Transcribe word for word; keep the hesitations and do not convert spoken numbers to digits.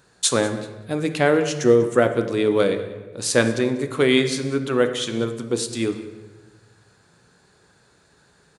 slammed, and the carriage drove rapidly away, ascending the quays in the direction of the Bastille.